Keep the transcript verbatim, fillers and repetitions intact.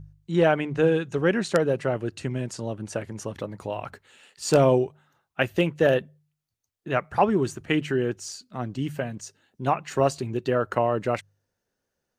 Yeah, I mean, the the Raiders started that drive with two minutes and eleven seconds left on the clock. So I think that that probably was the Patriots on defense not trusting that Derek Carr, Josh